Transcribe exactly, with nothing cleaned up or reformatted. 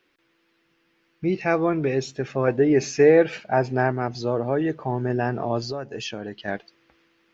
میتوان به استفادهی صرف از نرم افزارهای کاملا آزاد اشاره کرد.